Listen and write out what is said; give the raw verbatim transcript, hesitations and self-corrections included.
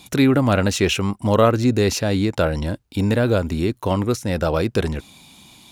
ശാസ്ത്രിയുടെ മരണശേഷം മൊറാർജി ദേശായിയെ തഴഞ്ഞ് ഇന്ദിരാഗാന്ധിയെ കോൺഗ്രസ് നേതാവായി തിരഞ്ഞെടുത്തു.